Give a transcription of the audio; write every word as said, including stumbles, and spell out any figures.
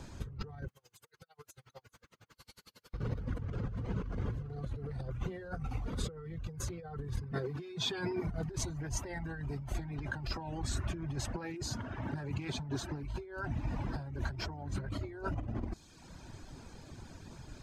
drive right now it's uncomfortable. What else do we have here? So you can see obviously navigation. Uh, this is the standard Infiniti controls, two displays, navigation display here, and the controls are here.